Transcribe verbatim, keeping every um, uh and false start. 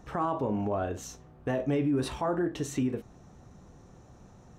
problem was that maybe it was harder to see the